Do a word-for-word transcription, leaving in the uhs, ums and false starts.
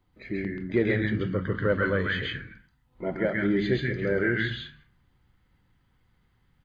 to get into the book of Revelation. I've got music and letters